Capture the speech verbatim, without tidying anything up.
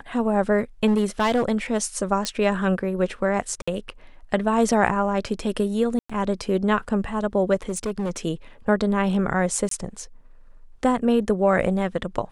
However, in these vital interests of Austria-Hungary which were at stake, advise our ally to take a yielding attitude not compatible with his dignity, nor deny him our assistance. That made the war inevitable.